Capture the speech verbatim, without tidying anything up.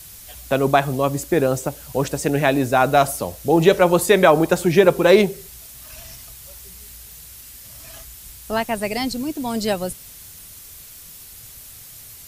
Está no bairro Nova Esperança, onde está sendo realizada a ação. Bom dia para você, Mel. Muita sujeira por aí? Olá, Casagrande. Muito bom dia a você.